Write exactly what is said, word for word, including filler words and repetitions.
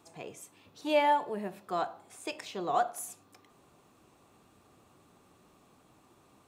paste. Here we have got six shallots.